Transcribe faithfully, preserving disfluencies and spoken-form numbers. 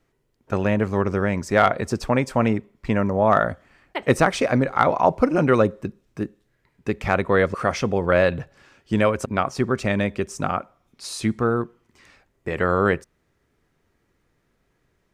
The Land of Lord of the Rings. Yeah, it's a twenty twenty Pinot Noir. It's actually, I mean, I'll, I'll put it under like the, the the category of crushable red. You know, it's not super tannic. It's not super bitter. It's